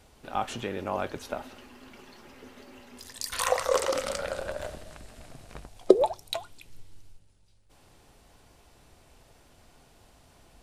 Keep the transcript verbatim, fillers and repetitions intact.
oxygen and all that good stuff.